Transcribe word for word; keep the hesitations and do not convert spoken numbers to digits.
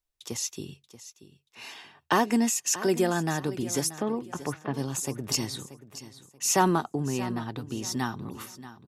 štěstí. Agnes sklidila nádobí ze stolu a postavila se k dřezu. Sama umyje nádobí z námluv.